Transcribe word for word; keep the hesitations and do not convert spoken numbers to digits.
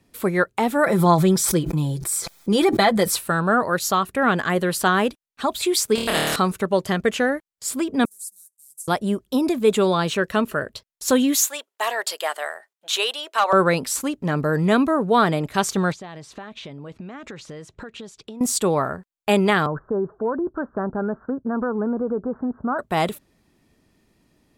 for your ever-evolving sleep needs. Need a bed that's firmer or softer on either side? Helps you sleep at a comfortable temperature? Sleep Number let you individualize your comfort, so you sleep better together. J D Power ranks Sleep Number number one in customer satisfaction with mattresses purchased in-store. And now, save forty percent on the Sleep Number limited edition smart bed